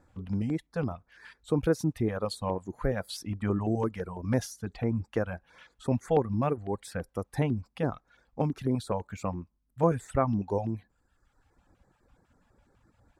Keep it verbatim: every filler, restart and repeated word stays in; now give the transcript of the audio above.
myterna som presenteras av chefsideologer och mästertänkare som formar vårt sätt att tänka omkring saker som vad är framgång?